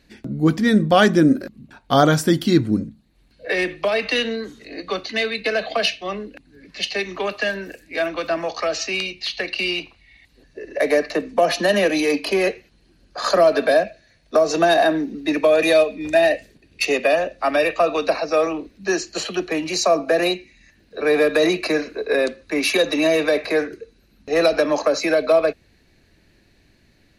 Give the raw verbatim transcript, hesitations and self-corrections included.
گوتنین بایدن آراسته کی بون؟ بایدن گوتنه وی گلک خوش بون تشتین گوتن یعنی گو دموکراسی تشتکی اگر باش ننیریه که خراده به لازمه ام بیرباریا ما چه به امریکا گو ده هزار و دویست و پنجاه سال بری ریوبری کر پیشی دنیای و کر هلا دموکراسی را گاوه